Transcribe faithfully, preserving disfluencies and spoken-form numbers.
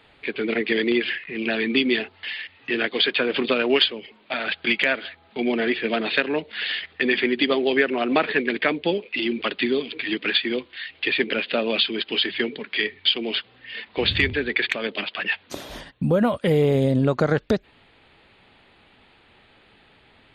que tendrán que venir en la vendimia y en la cosecha de fruta de hueso a explicar cómo narices van a hacerlo. En definitiva, un gobierno al margen del campo y un partido que yo presido que siempre ha estado a su disposición porque somos conscientes de que es clave para España. Bueno, eh, en lo que respecta